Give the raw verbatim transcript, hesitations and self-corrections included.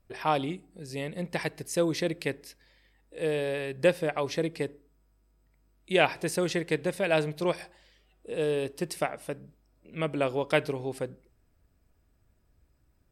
الحالي زين انت حتى تسوي شركه دفع او شركه يا حتى تسوي شركه دفع لازم تروح تدفع فد مبلغ وقدره فد